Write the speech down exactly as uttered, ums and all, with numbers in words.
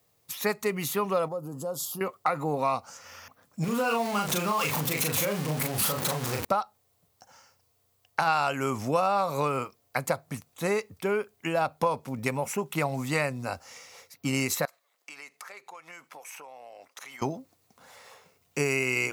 cette émission de la boîte de jazz sur Agora. Nous allons maintenant écouter quelqu'un dont on ne s'attendrait pas à le voir euh, interpréter de la pop ou des morceaux qui en viennent. Il est, il est très connu pour son trio et